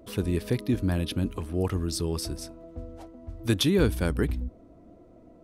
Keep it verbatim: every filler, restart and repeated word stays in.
for the effective management of water resources. The geofabric